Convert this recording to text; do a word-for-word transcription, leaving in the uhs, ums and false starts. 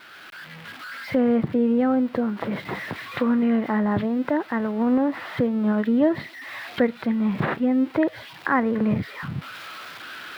Se decidió entonces poner a la venta algunos señoríos pertenecientes a la iglesia.